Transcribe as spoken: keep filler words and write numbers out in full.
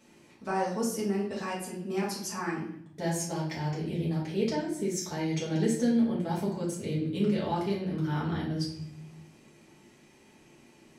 Weil Russinnen bereit sind, mehr zu zahlen. Das war gerade Irina Peter. Sie ist freie Journalistin und war vor kurzem eben in Georgien im Rahmen eines